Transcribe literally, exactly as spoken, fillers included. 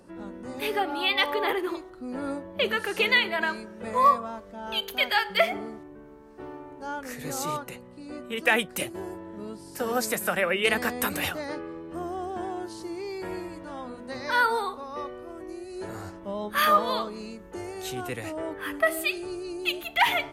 目が見えなくなるの。絵が描けないならもう生きてたって。苦しいって痛いってどうしてそれを言えなかったんだよ。青、青、聞いてる。私生きたい。